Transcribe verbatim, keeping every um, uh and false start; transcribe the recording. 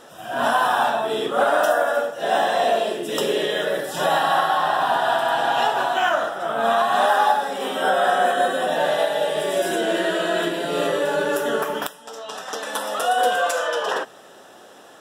Happy birthday, dear child. Happy birthday to you.